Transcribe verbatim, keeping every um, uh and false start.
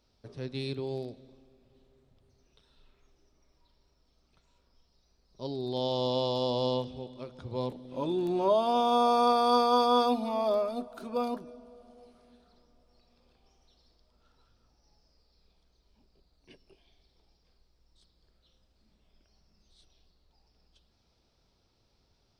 اعتدلوا الله أكبر الله أكبر